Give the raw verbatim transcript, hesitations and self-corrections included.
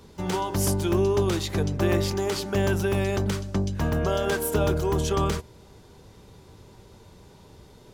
Wo bist du? Ich kann dich nicht mehr sehen. Mein letzter Gruß schon